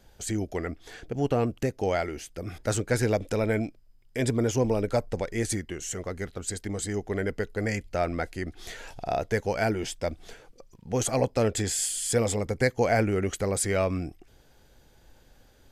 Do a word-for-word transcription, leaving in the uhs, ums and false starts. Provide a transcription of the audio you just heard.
Siukonen. Me puhutaan tekoälystä. Tässä on käsillä tällainen ensimmäinen suomalainen kattava esitys, jonka on kirjoittanut siis Timo Siukonen ja Pekka Neittaanmäki ää, tekoälystä. Voisi aloittaa nyt siis sellaisella, että tekoäly on yksi tällaisia